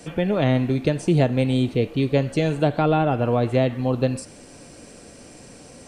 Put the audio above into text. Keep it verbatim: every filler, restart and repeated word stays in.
menu, and we can see here many effects. You can change the color, otherwise add more than